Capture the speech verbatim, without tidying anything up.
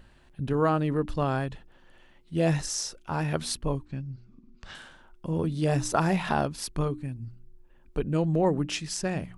And Dorani replied, "Yes, I have spoken. Oh, yes, I have spoken." But no more would she say.